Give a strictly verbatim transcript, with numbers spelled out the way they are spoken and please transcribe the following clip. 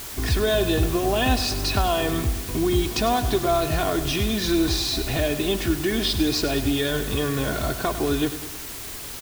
Thread, and the last time we talked about how Jesus had introduced this idea in a, a couple of different